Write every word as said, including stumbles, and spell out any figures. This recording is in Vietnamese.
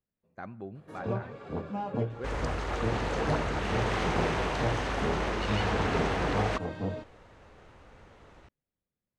tám bốn ba tám.